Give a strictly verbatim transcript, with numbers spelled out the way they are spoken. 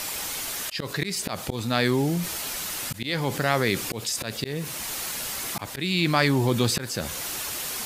čo Krista poznajú v jeho pravej podstate a prijímajú ho do srdca.